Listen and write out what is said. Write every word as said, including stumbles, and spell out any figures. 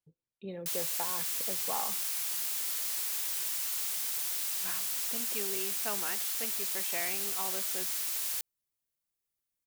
you know, give back as well. Wow. Thank you, Lee, so much. Thank you for sharing all this with